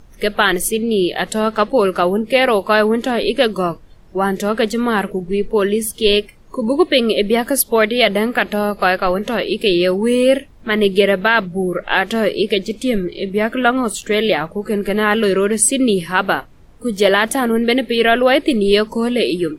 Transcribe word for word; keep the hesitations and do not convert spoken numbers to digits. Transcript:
ke pan Sydney ato kapol ka un kero ka un to ike gok wan to ka jamar ku gwi police cake ku bugu ping e biaka sport ya dan ka to ka ka un to ike ye wir manigere babur ato ike jitim e biaka long Australia ku ken kana lo road Sydney haba ku jalata nun bene pira luai tini ye ko le iyum